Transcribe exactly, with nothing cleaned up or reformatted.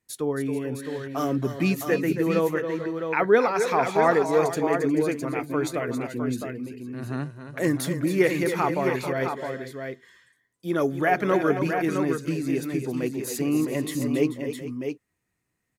story and um, the beats that they do it over. I realized how hard it was to make the music when I first started making music. Mm-hmm. And to be a hip hop artist, right? You know, rapping over a beat isn't as easy as people make it seem, and to make and to make